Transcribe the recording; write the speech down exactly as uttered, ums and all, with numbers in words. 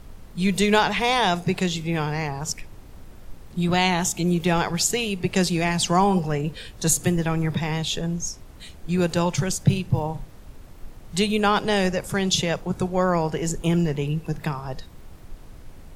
You do not have because you do not ask. You ask and you do not receive because you ask wrongly to spend it on your passions. You adulterous people, do you not know that friendship with the world is enmity with God?